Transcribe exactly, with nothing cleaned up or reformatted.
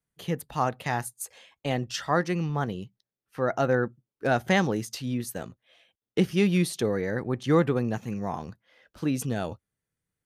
kids' podcasts and charging money for other, uh, families to use them. If you use Storyr, which you're doing nothing wrong, please know